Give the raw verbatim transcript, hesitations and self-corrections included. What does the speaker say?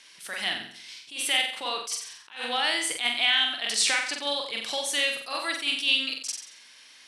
for him. He said, quote, "I was and am a distractible, impulsive, overthinking,